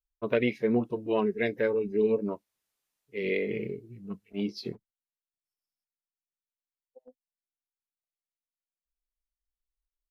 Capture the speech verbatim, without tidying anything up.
sono tariffe molto buone, trenta euro al giorno e va benissimo.